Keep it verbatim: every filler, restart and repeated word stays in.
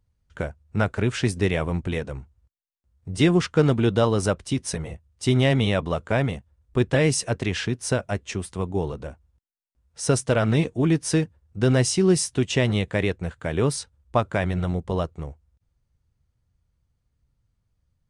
накрывшись дырявым пледом. Девушка наблюдала за птицами, тенями и облаками, пытаясь отрешиться от чувства голода. Со стороны улицы доносилось стучание каретных колес по каменному полотну.